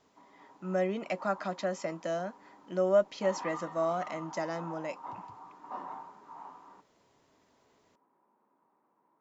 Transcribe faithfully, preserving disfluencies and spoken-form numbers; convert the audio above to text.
Marine Aquaculture Centre, Lower Peirce Reservoir and Jalan Molek